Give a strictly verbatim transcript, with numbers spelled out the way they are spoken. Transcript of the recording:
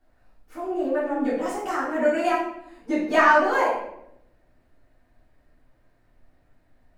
พรุ่งนี้มันวันหยุดราชการมาโรงเรียนหยุดยาวด้วย